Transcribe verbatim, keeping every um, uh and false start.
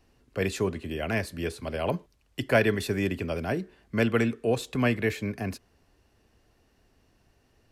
പരിശോധിക്കുകയാണ് S B S Malayalam. ഇക്കാര്യം വിശദീകരിക്കുന്നതിനായി മെൽബണിൽ ഓസ്റ്റ് മൈഗ്രേഷൻ ആൻഡ്